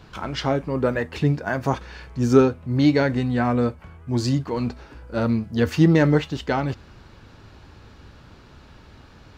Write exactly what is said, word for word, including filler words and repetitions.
anschalten und dann erklingt einfach diese mega geniale Musik und ähm, ja, viel mehr möchte ich gar nicht.